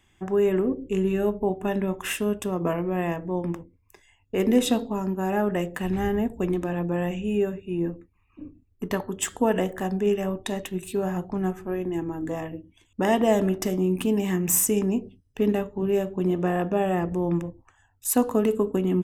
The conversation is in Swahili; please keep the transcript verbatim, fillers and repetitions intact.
Mbwelu iliyopo upande wa kushoto wa barabara ya Bombo. Endesha kwa angalau dakika nane kwenye barabara hiyo hiyo. Itakuchukua dakika mbili au tatu ikiwa hakuna foleni ya magari. Baada ya mita nyingine hamsini, pinda kulia kwenye barabara ya Bombo. Soko liko kwenye